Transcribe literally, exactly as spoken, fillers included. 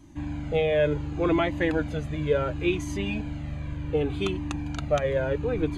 And one of my favorites is the uh, A C and Heat by, uh, I believe it's